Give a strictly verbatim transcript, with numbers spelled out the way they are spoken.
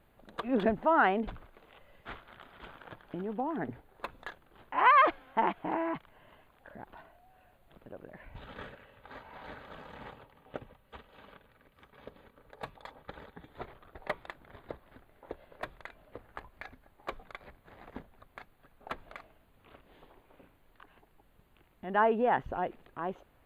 you can find in your barn. Ah, ha, ha. Crap. Put it over there. And I, yes, I, I